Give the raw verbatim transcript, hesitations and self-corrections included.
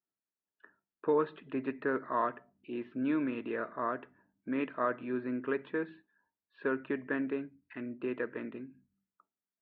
Post-digital art is new media art made art using glitches, circuit bending, and data bending.